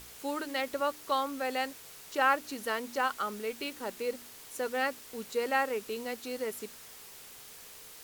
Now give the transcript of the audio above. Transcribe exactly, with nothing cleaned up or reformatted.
food network com वेल्यान चार चीजांच्या आमलेटी खातीर सगळ्यांत ऊंचेल्या रेटींगाची रेसिपी